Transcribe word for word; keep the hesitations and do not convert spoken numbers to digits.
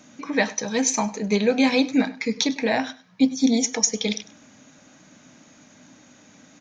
Découverte récente des logarithmes que Kepler utilise pour ses calculs.